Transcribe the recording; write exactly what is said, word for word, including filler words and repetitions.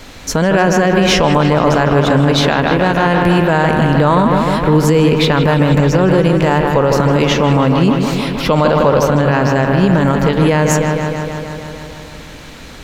سان رضوی شمال آذربایجان‌های شرقی و غربی و ایلام روز یکشنبه هم انتظار داریم. در خراسان‌های شمالی، شمال خراسان رضوی، مناطقی از